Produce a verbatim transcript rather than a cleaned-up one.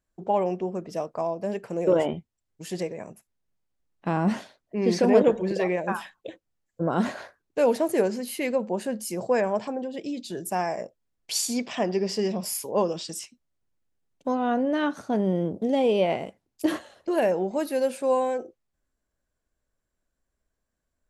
包容度会比较高，但是可能有的时候不是这个样子啊。嗯，可能就不是这个样子，是吗？对，我上次有一次去一个博士集会，然后他们就是一直在批判这个世界上所有的事情。哇，那很累耶。对，我会觉得说